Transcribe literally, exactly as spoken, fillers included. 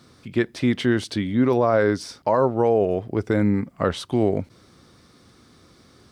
get teachers to utilize our role within our school